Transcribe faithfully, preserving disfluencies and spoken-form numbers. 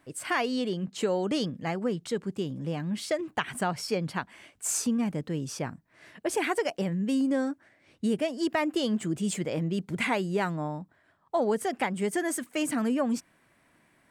蔡依林九令来为这部电影量身打造现场亲爱的对象，而且他这个 M V 呢也跟一般电影主题曲的 M V 不太一样哦。哦，我这感觉真的是非常的用心。